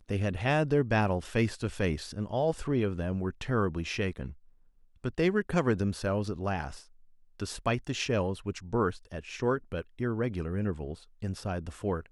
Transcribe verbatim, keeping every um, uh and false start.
They had had their battle face to face, and all three of them were terribly shaken. But they recovered themselves at last, despite the shells which burst at short but irregular intervals inside the fort.